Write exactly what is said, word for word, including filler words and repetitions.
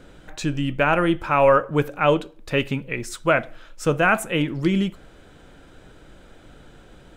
to the battery power without taking a sweat. So that's a really